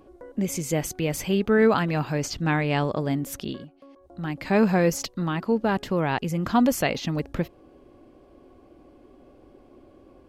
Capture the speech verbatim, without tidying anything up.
This is S B S Hebrew. I'm your host, Marielle Olensky. My co-host, Michael Bartura, is in conversation with Professor